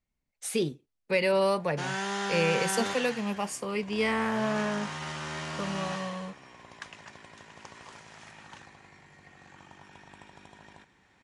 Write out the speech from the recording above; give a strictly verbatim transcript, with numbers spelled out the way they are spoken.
Sí, pero bueno, eh, eso fue lo que me pasó hoy día como